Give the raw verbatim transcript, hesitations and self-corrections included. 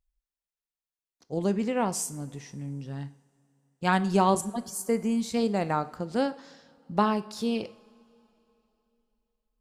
Olabilir aslında düşününce. Yani yazmak istediğin şeyle alakalı belki